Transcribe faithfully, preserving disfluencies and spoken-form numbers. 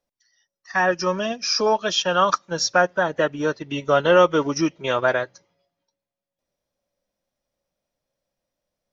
ترجمه شوق شناخت نسبت به ادبیات بیگانه را به وجود میآورد.